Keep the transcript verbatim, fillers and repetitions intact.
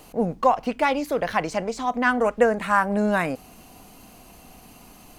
เกาะที่ใกล้ที่สุดอะค่ะดิฉันไม่ชอบนั่งรถเดินทางเหนื่อย